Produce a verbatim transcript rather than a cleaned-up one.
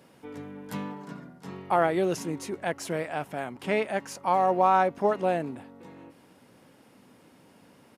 All right, you're listening to X-Ray F M, K X R Y Portland.